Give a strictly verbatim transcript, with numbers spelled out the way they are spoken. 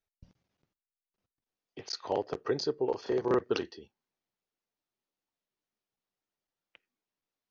It's called the principle of favorability.